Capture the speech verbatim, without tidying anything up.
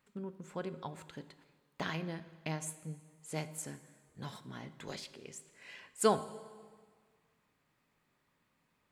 Minuten vor dem Auftritt deine ersten Sätze nochmal durchgehst. So.